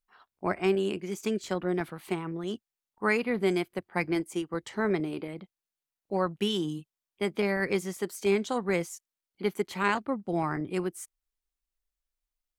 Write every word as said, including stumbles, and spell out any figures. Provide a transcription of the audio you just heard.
or any existing children of her family greater than if the pregnancy were terminated, or B, that there is a substantial risk that if the child were born, it would